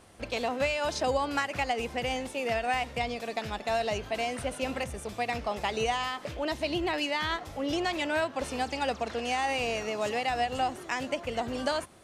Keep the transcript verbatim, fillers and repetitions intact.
Que los veo, Showon marca la diferencia y de verdad este año creo que han marcado la diferencia, siempre se superan con calidad. Una feliz Navidad, un lindo año nuevo por si no tengo la oportunidad de, de volver a verlos antes que el dos mil dos.